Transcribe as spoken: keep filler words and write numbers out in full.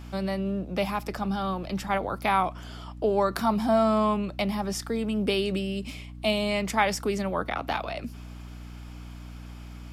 and then they have to come home and try to work out, or come home and have a screaming baby and try to squeeze in a workout that way.